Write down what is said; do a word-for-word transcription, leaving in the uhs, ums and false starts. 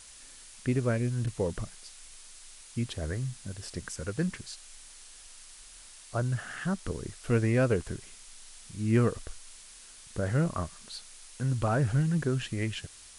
be divided into four parts, each having a distinct set of interests. Unhappily for the other three, Europe, by her arms and by her negotiation,